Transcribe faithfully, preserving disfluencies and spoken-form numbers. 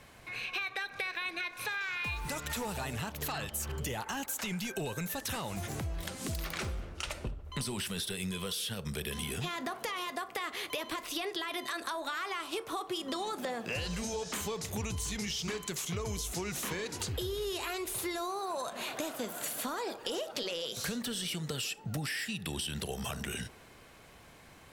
Herr Doktor Reinhard Pfalz. Doktor Reinhard Pfalz, der Arzt, dem die Ohren vertrauen. So, Schwester Inge, was haben wir denn hier? Herr Doktor, Herr Doktor, der Patient leidet an oraler Hip-Hopidose. Äh, du Opfer, produzier mich nicht, der Flow ist voll fett. Ih, ein Floh, das ist voll eklig. Könnte sich um das Bushido-Syndrom handeln.